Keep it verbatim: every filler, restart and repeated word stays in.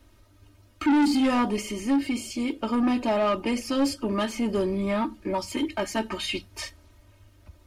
Plusieurs de ses officiers remettent alors Bessos aux Macédoniens lancés à sa poursuite.